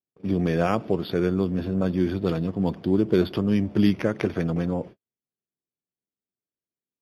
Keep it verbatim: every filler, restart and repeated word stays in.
de humedad por ser en los meses más lluviosos del año como octubre, pero esto no implica que el fenómeno